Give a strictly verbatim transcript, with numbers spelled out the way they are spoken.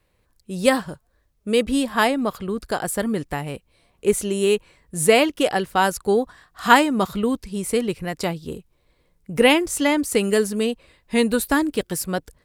یہ میں بھی ہائے مخلوط کا اثر ملتا ہے اس لیے ذیل کے الفاظ کو ہائے مخلوط ہی سے لکھنا چاہیے۔ گرینڈ سلیم سنگلز میں ہندوستان کی قسمت